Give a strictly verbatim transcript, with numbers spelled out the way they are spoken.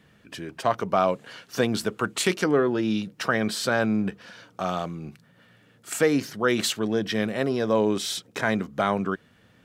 to talk about things that particularly transcend um, faith, race, religion, any of those kind of boundaries.